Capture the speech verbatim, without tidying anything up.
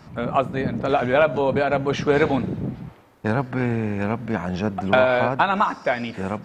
قصدي انت لا يا رب يا رب شواربهم يا رب يا رب عن جد الواحد. انا مع التعنيف يا رب